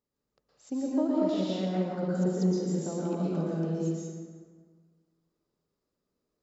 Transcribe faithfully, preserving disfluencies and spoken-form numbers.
Singapore has shared and coexisted with the Saudi authorities.